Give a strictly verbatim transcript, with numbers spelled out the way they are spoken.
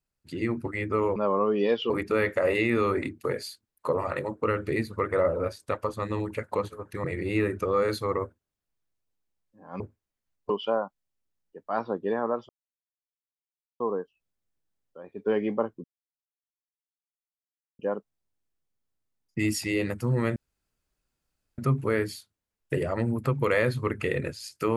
aquí un poquito, un Anda, bro, y eso. poquito decaído y pues con los ánimos por el piso, porque la verdad se están pasando muchas cosas contigo en mi vida y todo eso, bro. Anda, o sea, ¿qué pasa? ¿Quieres hablar so- sobre eso? Sabes que estoy aquí para escucharte. Sí, sí, en estos momentos pues te llamo justo por eso, porque necesito